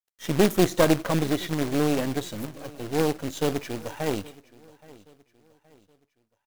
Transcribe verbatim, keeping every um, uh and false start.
She briefly studied composition with Louis Anderson at the Royal Conservatory of The Hague.